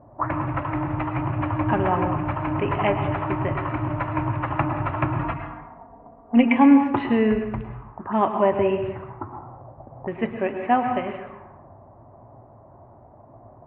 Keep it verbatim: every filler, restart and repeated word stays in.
along the edge of the zip. When it comes to the part where the, the zipper itself is,